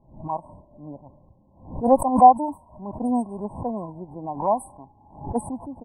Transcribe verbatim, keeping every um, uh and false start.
Марш мира. Перед этим году мы приняли решение единогласно посвятить